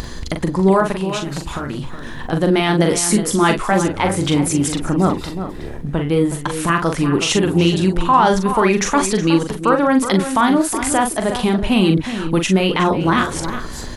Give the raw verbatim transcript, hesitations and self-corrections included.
at the glorification of the party, of the man that it suits my present exigencies to promote. But it is a faculty which should have made you pause before you trusted me with the furtherance and final success of a campaign which may outlast